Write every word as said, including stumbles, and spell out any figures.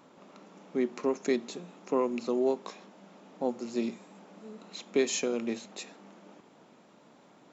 We profit from the work of the specialist.